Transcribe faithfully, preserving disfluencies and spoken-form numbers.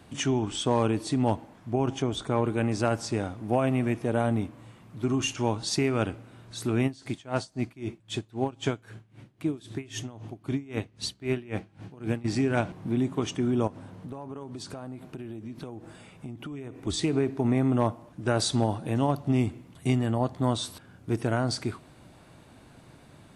So recimo borčevska organizacija, vojni veterani, društvo Sever, slovenski častniki, četvorček, ki uspešno pokrije, spelje, organizira veliko število dobro obiskanih prireditev in tu je posebej pomembno, da smo enotni in enotnost veteranskih